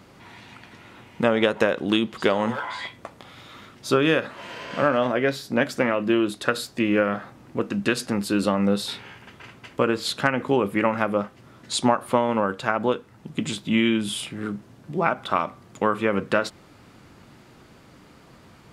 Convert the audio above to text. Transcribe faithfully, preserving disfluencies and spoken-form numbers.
Now we got that loop going. So yeah, I don't know. I guess next thing I'll do is test the uh, what the distance is on this. But it's kind of cool if you don't have a smartphone or a tablet. You could just use your laptop, or if you have a desktop.